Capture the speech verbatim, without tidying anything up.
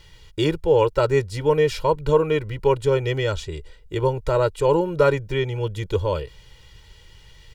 এরপর তাদের জীবনে সব ধরনের বিপর্যয় নেমে আসে এবং তারা চরম দারিদ্র্যে নিমজ্জিত হয়